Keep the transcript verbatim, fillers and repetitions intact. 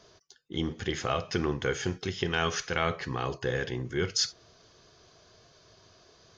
Im privaten und öffentlichen Auftrag malte er in Würzburg.